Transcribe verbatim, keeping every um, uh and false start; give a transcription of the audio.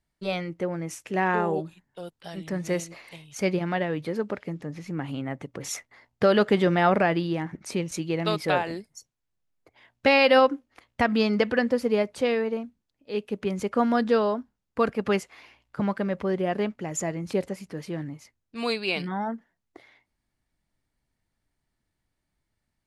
cliente, un esclavo. Uy, Entonces totalmente. sería maravilloso porque entonces imagínate pues todo lo que yo me ahorraría si él siguiera mis Total. órdenes. Pero también de pronto sería chévere eh, que piense como yo, porque pues como que me podría reemplazar en ciertas situaciones. Muy bien. No,